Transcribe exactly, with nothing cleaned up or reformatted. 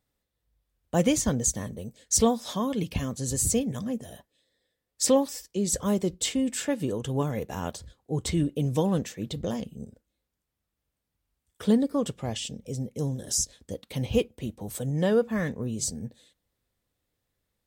By this understanding, sloth hardly counts as a sin either. Sloth is either too trivial to worry about or too involuntary to blame. Clinical depression is an illness that can hit people for no apparent reason